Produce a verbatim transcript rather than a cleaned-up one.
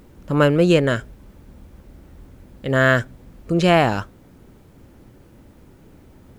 ทำไมมันไม่เย็นอ่ะไอ้นาเพิ่งแช่เหรอ